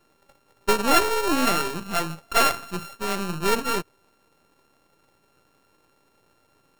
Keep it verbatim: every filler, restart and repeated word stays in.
The women men have got to swim rivers.